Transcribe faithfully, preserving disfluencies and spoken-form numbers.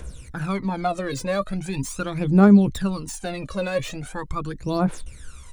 I hope my mother is now convinced that I have no more talents than inclination for a public life.